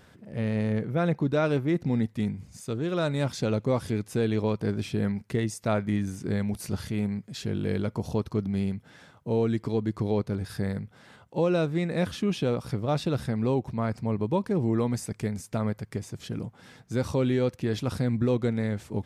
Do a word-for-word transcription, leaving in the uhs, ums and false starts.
והנקודה הרביעית, מוניטין. סביר להניח שהלקוח ירצה לראות איזה שהם case studies מוצלחים של לקוחות קודמים, או לקרוא ביקורות עליכם, או להבין איכשהו שהחברה שלכם לא הוקמה אתמול בבוקר, והוא לא מסכן סתם את הכסף שלו. זה יכול להיות כי יש לכם בלוג ענף, או